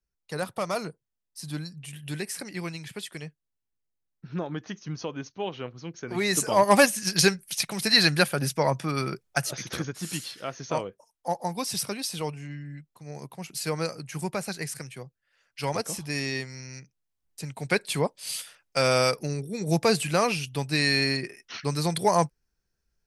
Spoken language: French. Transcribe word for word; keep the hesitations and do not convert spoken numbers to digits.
qui a l'air pas mal. C'est de, l- du- de l'extrême e-running, je sais pas si tu connais. Non, mais tu sais que tu me sors des sports, j'ai l'impression que ça Oui, n'existe c'est- pas, hein. en, en fait, j'aime, c'est comme je t'ai dit, j'aime bien faire des sports un peu euh, Ah, c'est atypiques, tu vois. très atypique. Ah, c'est ça, En, ouais. en, en gros, si je traduis, c'est genre du, comment, comment je- c'est en mode du repassage extrême, tu vois. Genre en mode, c'est D'accord. des, hum, c'est une compète, tu vois. Euh, on, on repasse du linge dans des, dans des endroits